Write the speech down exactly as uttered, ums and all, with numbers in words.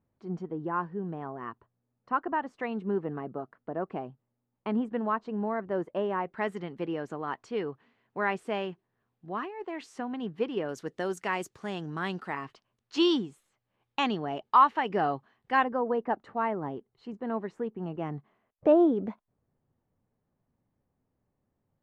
into the Yahoo Mail app. Talk about a strange move in my book, but okay. And he's been watching more of those A I president videos a lot too, where I say, why are there so many videos with those guys playing Minecraft? Jeez! Anyway, off I go. Gotta go wake up Twilight. She's been oversleeping again. Babe.